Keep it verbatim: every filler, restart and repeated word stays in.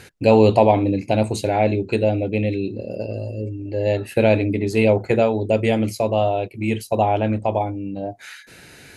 جو طبعا من التنافس العالي وكده ما بين ال- ال- الفرق الإنجليزية وكده، وده بيعمل صدى كبير، صدى عالمي طبعا